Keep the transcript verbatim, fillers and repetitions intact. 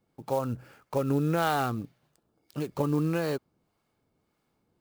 con, con una... con un... Eh,